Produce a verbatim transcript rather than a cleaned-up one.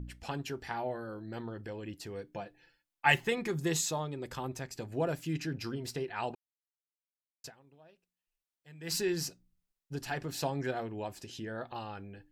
punch or power or memorability to it, but I think of this song in the context of what a future Dream State album would sound like, and this is the type of song that I would love to hear on